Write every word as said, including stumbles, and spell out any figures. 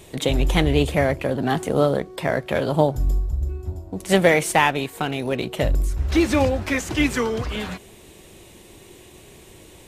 The Jamie Kennedy character, the Matthew Lillard character, the whole... These are very savvy, funny, witty kids.